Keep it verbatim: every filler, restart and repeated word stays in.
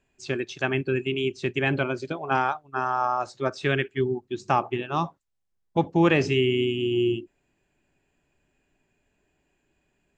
l'eccitamento dell'inizio e diventa una, situ- una, una situazione più, più stabile, no? Oppure si